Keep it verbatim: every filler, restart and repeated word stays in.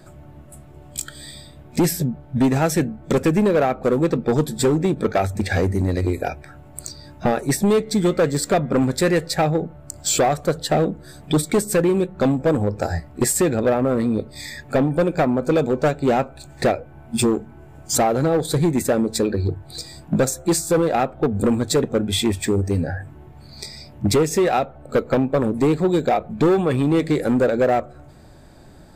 इस विधा से प्रतिदिन अगर आप करोगे तो बहुत जल्दी प्रकाश दिखाई देने लगेगा आप। हाँ, इसमें एक चीज होता है, जिसका ब्रह्मचर्य अच्छा हो, स्वास्थ्य अच्छा हो, तो उसके शरीर में कंपन होता है। इससे घबराना नहीं है। कंपन का मतलब होता है कि आपका जो साधना वो सही दिशा में चल रही है। बस इस समय आपको ब्रह्मचर्य पर विशेष जोर देना है। जैसे आपका कंपन हो, देखोगे कि आप दो महीने के अंदर अगर आप